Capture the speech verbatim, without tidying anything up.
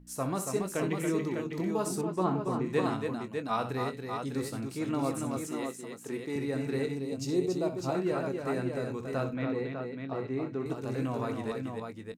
ಸಮಸ್ಯೆ ಕಂಡುಹಿಡಿಯೋದು ತುಂಬಾ ಸುಲಭ ಅನ್ಕೊಂಡಿದ್ದೆ, ಆದ್ರೆ ಇದು ಸಂಕೀರ್ಣವಾದ ಸಮಸ್ಯೆ. ರಿಪೇರಿ ಅಂದ್ರೆ ಜೇಬೆಲ್ಲ ಖಾಲಿ ಆಗುತ್ತೆ ಅಂತ ಗೊತ್ತಾದ್ಮೇಲೆ ಅದೇ ದೊಡ್ಡ ತಲೆನೋವಾಗಿದೆ.